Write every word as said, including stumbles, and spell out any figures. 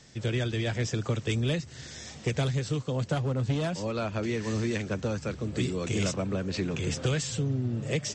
Editorial de viajes El Corte Inglés. ¿Qué tal, Jesús? ¿Cómo estás? Buenos días. Hola, Javier. Buenos días. Encantado de estar contigo que, aquí que en la Rambla de Mesilote. Que esto es un éxito.